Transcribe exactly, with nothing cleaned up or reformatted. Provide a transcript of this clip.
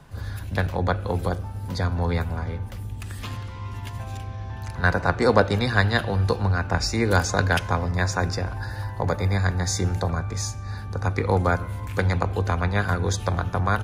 dan obat-obat jamu yang lain. Nah, tetapi obat ini hanya untuk mengatasi rasa gatalnya saja. Obat ini hanya simptomatis. Tetapi obat penyebab utamanya harus teman-teman